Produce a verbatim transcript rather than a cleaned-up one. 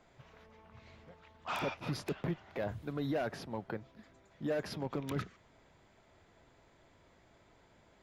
Is de pitkä, de med jagsmoken. Jagsmoken måste